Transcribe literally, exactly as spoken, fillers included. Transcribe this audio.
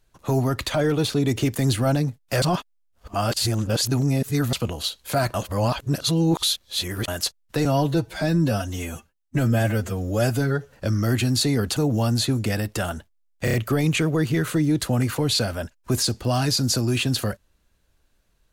who work tirelessly to keep things running. As a that's doing it their hospitals, faculties, serious. They all depend on you, no matter the weather, emergency, or to the ones who get it done. At Grainger, we're here for you twenty-four seven with supplies and solutions for